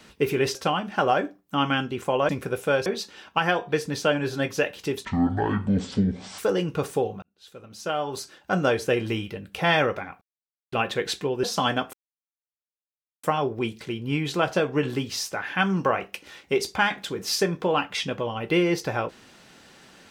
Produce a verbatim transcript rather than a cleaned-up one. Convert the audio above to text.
If you're this time, hello, I'm Andy Follow. For the first, I help business owners and executives to enable fulfilling performance for themselves and those they lead and care about. If you'd like to explore this, sign up for our weekly newsletter, Release the Handbrake. It's packed with simple, actionable ideas to help